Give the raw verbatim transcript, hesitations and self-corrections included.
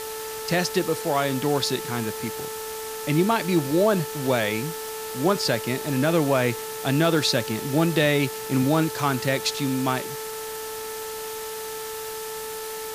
test it before I endorse it kind of people. And you might be one way, one second, and another way, another second. One day, in one context, you might